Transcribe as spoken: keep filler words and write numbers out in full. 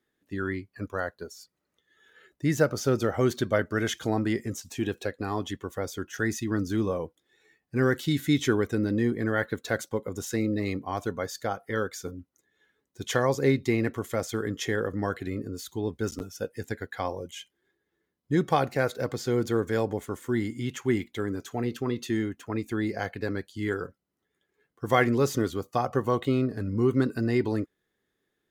theory, and practice. These episodes are hosted by British Columbia Institute of Technology professor Tracy Ronzullo and are a key feature within the new interactive textbook of the same name authored by Scott Erickson, the Charles A. Dana Professor and Chair of Marketing in the School of Business at Ithaca College. New podcast episodes are available for free each week during the twenty twenty-two twenty-three academic year, providing listeners with thought-provoking and movement-enabling